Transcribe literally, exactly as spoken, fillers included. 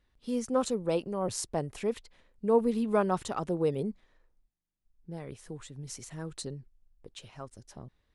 He is not a rake nor a spendthrift, nor will he run off to other women. Mary thought of Missus Houghton, but she held her tongue.